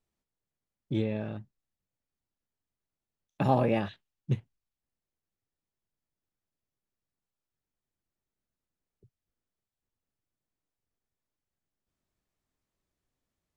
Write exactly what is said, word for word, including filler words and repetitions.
Yeah. Oh yeah.